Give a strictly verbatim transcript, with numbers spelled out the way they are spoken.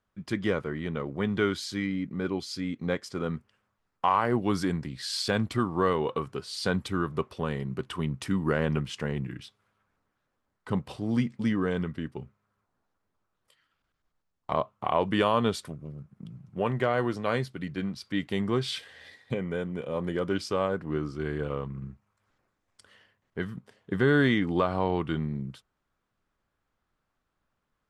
together, you know, window seat, middle seat next to them. I was in the center row of the center of the plane between two random strangers. Completely random people. I'll, I'll be honest, one guy was nice, but he didn't speak English. And then on the other side was a um a, a very loud and